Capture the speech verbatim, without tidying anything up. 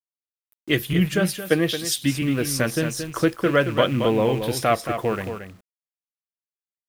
If you if just, you just finished, finished speaking, speaking this sentence, sentence, click the red, red button below to stop recording. recording.